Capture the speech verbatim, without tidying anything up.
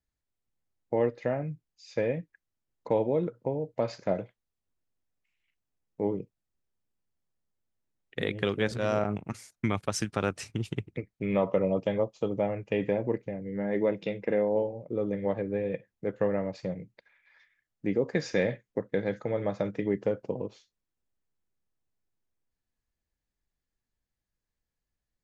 Fortran, C, COBOL o Pascal. Uy, Eh, creo que Iniciando. sea más fácil para ti. No, pero no tengo absolutamente idea porque a mí me da igual quién creó los lenguajes de, de programación. Digo que sé, porque es el como el más antiguito de todos.